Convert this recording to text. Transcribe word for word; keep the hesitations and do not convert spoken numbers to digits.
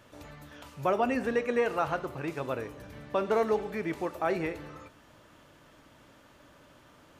बड़वानी जिले के लिए राहत भरी खबर है। पंद्रह लोगों की रिपोर्ट आई है।